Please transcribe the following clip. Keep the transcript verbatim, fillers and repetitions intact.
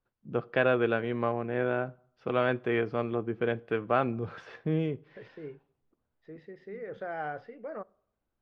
dos caras de la misma moneda, solamente que son los diferentes bandos. Sí, Eh, Sí, sí, sí, sí, o sea, sí, bueno.